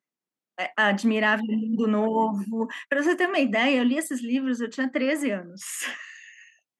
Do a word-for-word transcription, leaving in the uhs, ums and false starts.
É Admirável Mundo Novo. Pra você ter uma ideia, eu li esses livros, eu tinha treze anos.